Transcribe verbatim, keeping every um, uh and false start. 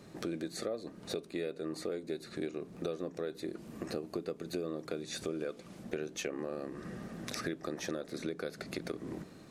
полюбить сразу. Все-таки я это на своих детях вижу. Должно пройти какое-то определенное количество лет, прежде чем скрипка начинает извлекать какие-то